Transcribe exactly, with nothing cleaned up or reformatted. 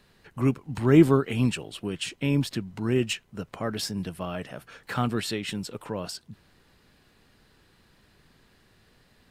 Group Braver Angels, which aims to bridge the partisan divide, have conversations across